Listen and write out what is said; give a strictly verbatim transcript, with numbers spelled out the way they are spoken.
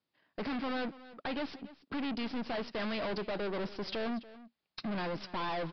I come from a, I guess, pretty decent-sized family, older brother, little sister. When I was five,